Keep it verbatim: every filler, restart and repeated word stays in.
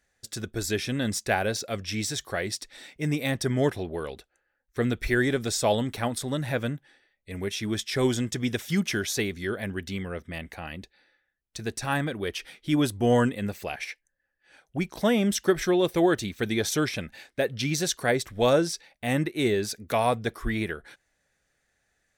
to the position and status of Jesus Christ in the antemortal world, from the period of the solemn council in heaven, in which he was chosen to be the future Savior and Redeemer of mankind, to the time at which he was born in the flesh. We claim scriptural authority for the assertion that Jesus Christ was and is God the Creator,